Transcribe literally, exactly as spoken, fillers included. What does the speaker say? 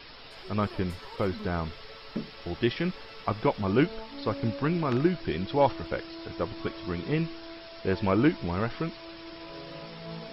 and I can close down Audition. I've got my loop, so I can bring my loop into After Effects. So double click to bring it in. There's my loop, my reference.